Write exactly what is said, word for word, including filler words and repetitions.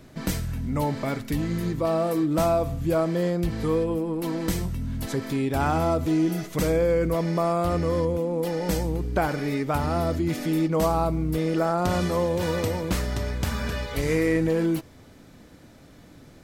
Non partiva l'avviamento, se tiravi il freno a mano, t'arrivavi fino a Milano e nel